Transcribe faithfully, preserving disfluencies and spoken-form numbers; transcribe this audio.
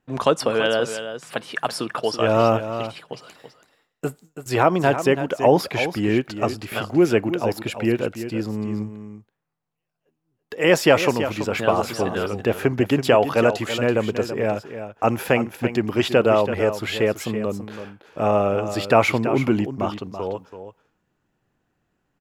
Im Kreuzverhör, das, das fand ich absolut großartig. Ja, ja. Richtig großartig. Sie haben ihn Sie halt haben sehr, gut, halt sehr ausgespielt, gut ausgespielt, also die Figur ja, sehr gut Figur ausgespielt, sehr gut als diesen... Er ist ja er schon irgendwo ja dieser Spaßfilm. Ja, und der Film der beginnt Film ja auch relativ ja auch schnell damit, dass er, dass er anfängt, anfängt, mit dem Richter da umher zu scherzen und äh, sich da schon unbeliebt macht und so.